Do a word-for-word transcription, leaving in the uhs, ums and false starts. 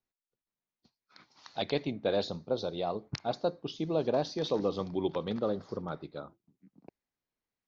Aquest interès empresarial ha estat possible gràcies al desenvolupament de la informàtica.